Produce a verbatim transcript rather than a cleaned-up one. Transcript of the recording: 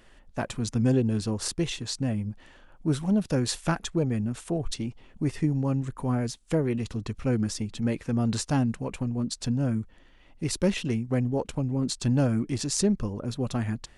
that was the milliner's auspicious name, was one of those fat women of forty with whom one requires very little diplomacy to make them understand what one wants to know, especially when what one wants to know is as simple as what I had.